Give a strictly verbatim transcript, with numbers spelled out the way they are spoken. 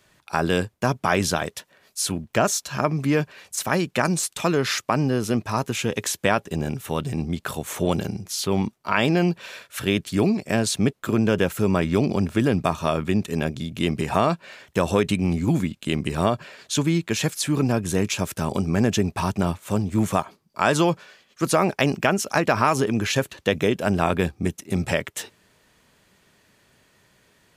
alle dabei seid. Zu Gast haben wir zwei ganz tolle, spannende, sympathische ExpertInnen vor den Mikrofonen. Zum einen Fred Jung, er ist Mitgründer der Firma Jung und Willenbacher Windenergie GmbH, der heutigen Juvi GmbH, sowie geschäftsführender Gesellschafter und Managing Partner von Juva. Also, ich würde sagen, ein ganz alter Hase im Geschäft der Geldanlage mit Impact.